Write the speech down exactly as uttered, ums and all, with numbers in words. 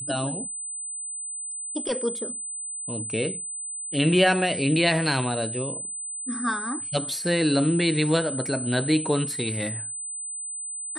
बताऊं? ठीक है, पूछो। ओके। इंडिया में, इंडिया है ना हमारा जो, हाँ। सबसे लंबी रिवर मतलब नदी कौन सी है?